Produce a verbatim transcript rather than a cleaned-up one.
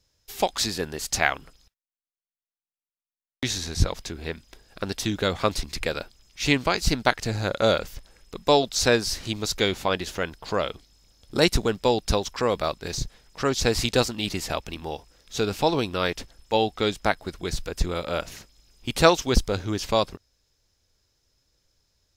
"Foxes in this town." She introduces herself to him, and the two go hunting together. She invites him back to her Earth, but Bold says he must go find his friend Crow. Later, when Bold tells Crow about this, Crow says he doesn't need his help anymore, so the following night, Bold goes back with Whisper to her Earth. He tells Whisper who his father is.